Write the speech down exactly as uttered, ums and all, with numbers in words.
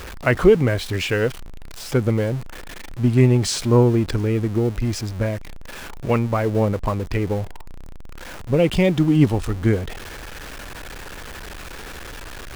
"I could, Master Sheriff," said the man, beginning slowly to lay the gold pieces back, one by one, upon the table. "But I can't do evil for good."